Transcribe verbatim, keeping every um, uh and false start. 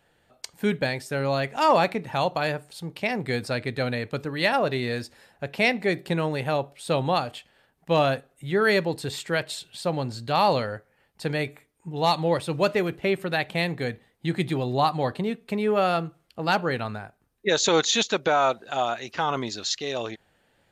food banks that are like, oh, I could help. I have some canned goods I could donate. But the reality is a canned good can only help so much, but you're able to stretch someone's dollar to make a lot more. So what they would pay for that canned good, you could do a lot more. Can you, can you um, elaborate on that? Yeah. So it's just about uh, economies of scale here.